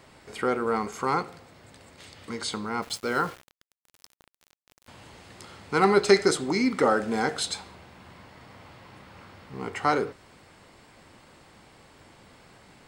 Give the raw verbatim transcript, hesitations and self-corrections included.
Thread around front, make some wraps there. Then I'm going to take this weed guard next. I'm going to try to